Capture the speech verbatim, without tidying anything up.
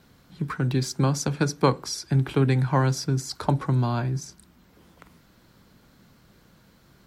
He produced most of his books, including Horace's "Compromise".